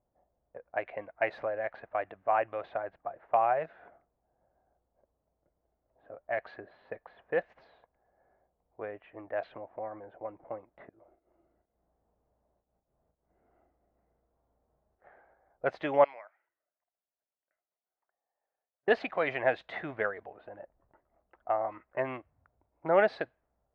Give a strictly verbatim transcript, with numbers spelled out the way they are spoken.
I can isolate x if I divide both sides by five. So x is six fifths, which in decimal form is one point two. Let's do one more. This equation has two variables in it. Um, and notice that